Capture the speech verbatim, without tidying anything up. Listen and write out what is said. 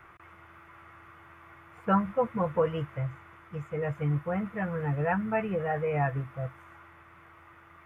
Son cosmopolitas y se las encuentra en una gran variedad de hábitats.